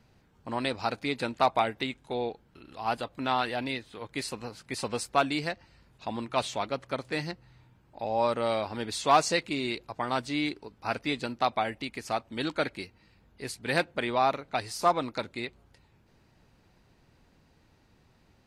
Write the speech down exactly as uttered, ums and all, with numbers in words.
उन्होंने भारतीय जनता पार्टी को आज अपना यानी की सदस्यता ली है। हम उनका स्वागत करते हैं और हमें विश्वास है कि अपर्णा जी भारतीय जनता पार्टी के साथ मिलकर के इस बृहद परिवार का हिस्सा बन करके